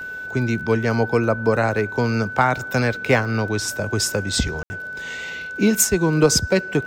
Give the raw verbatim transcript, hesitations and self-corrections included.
Quindi vogliamo collaborare con partner che hanno questa, questa visione. Il secondo aspetto è